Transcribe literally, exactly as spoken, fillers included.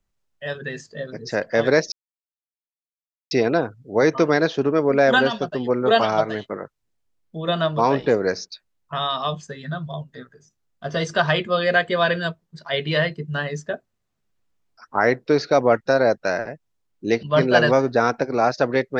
Everest अच्छा, Everest और Everest ही है ना? वही तो हाँ, मैंने शुरू में बोला, पूरा नाम एवरेस्ट तो तुम बताइए, बोल रहे हो पूरा नाम पहाड़ नहीं बताइए, पड़ा। पूरा नाम माउंट बताइए। एवरेस्ट। हाँ अब सही है ना, माउंट एवरेस्ट। अच्छा, इसका हाइट वगैरह के बारे में आपको कुछ आइडिया है, कितना है इसका? हाइट तो इसका बढ़ता रहता है, लेकिन बढ़ता रहता लगभग है। जहां तक लास्ट अपडेट